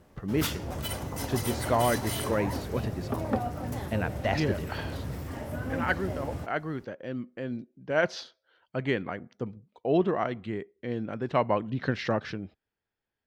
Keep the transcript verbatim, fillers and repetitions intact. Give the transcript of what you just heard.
permission to discard, disgrace, or to dishonor. And like, that's yeah. the difference. And I agree with that. I agree with that. And and that's, again, like the older I get, and they talk about deconstruction